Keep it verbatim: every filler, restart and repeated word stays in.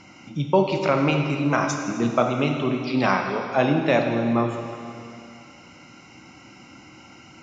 i pochi frammenti rimasti del pavimento originario all'interno del mausoleo.